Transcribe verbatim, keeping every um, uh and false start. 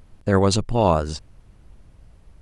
There was a pause.